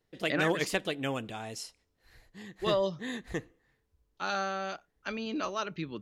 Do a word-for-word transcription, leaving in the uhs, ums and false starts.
Like no, res- except like no one dies. Well, uh, I mean, a lot of people